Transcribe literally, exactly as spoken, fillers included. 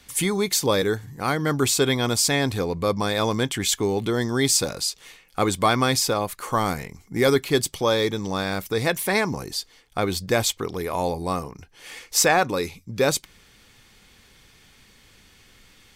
A few weeks later, I remember sitting on a sandhill above my elementary school during recess. I was by myself, crying. The other kids played and laughed. They had families. I was desperately all alone. Sadly, desperately,